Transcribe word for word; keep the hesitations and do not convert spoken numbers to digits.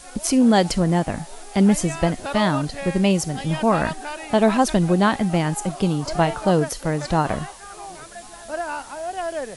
It soon led to another, and Missus Bennet found, with amazement and horror, that her husband would not advance a guinea to buy clothes for his daughter.